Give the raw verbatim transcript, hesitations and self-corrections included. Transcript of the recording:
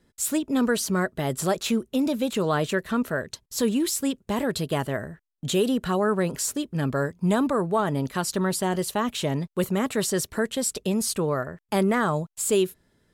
Sleep Number Smart Beds let you individualize your comfort so you sleep better together. J D Power ranks Sleep Number number one in customer satisfaction with mattresses purchased in-store. And now, save